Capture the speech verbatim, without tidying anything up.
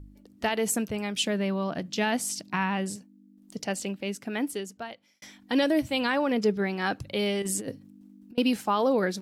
that is something I'm sure they will adjust as the testing phase commences. But another thing I wanted to bring up is maybe followers